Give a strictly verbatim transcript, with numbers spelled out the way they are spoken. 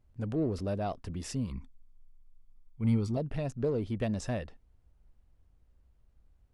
The bull was led out to be seen. When he was led past Billy, he bent his head.